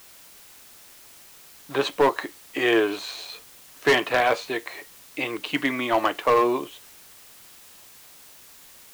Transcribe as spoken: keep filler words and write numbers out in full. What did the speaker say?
This book is fantastic in keeping me on my toes.